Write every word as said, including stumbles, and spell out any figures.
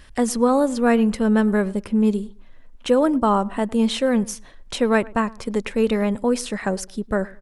As well as writing to a member of the committee, Joe and Bob had the assurance to write back to the trader and oyster housekeeper.